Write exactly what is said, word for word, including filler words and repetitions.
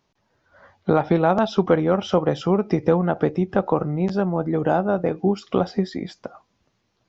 La filada superior sobresurt i té una petita cornisa motllurada de gust classicista.